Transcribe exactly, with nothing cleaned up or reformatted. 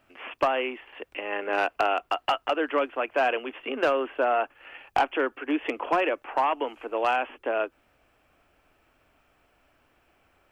spice, and uh, uh, uh, other drugs like that. And we've seen those uh, after producing quite a problem for the last uh